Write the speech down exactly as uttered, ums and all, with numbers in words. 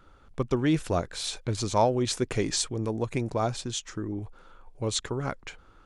But the reflex, as is always the case when the looking glass is true, was correct.